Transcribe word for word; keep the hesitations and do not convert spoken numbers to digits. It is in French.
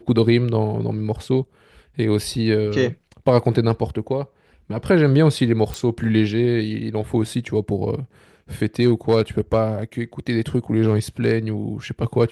beaucoup de rimes dans, dans mes morceaux et aussi euh, Ok. pas raconter n'importe quoi. Mais après, j'aime bien aussi les morceaux plus légers. Il, il en faut aussi, tu vois, pour euh, fêter ou quoi. Tu peux pas que écouter des trucs où les gens ils se plaignent ou je sais pas quoi.